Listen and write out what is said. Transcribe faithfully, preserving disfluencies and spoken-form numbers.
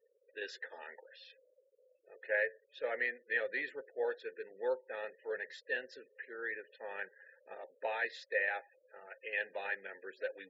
this Congress. Okay? So, I mean, you know, these reports have been worked on for an extensive period of time uh, by staff uh, and by members that we